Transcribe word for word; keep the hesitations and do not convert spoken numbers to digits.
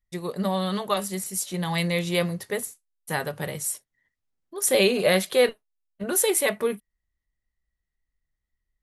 Digo, não, eu não gosto de assistir, não. A energia é muito pesada, parece. Não sei, acho que é. Não sei se é por